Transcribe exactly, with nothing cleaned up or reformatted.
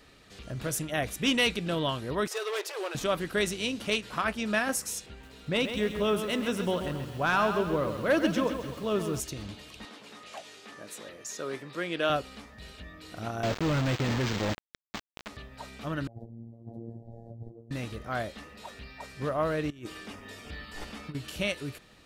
and pressing X. Be naked no longer. It works the other way too. Want to show off your crazy ink? Hate hockey masks? Make, Make your, your clothes, clothes invisible and wow the world. Wear the joy, the clothesless team. That's hilarious. So we can bring it up. Uh, if we want to make it invisible. I'm gonna make it naked. Alright. We're already... We can't... We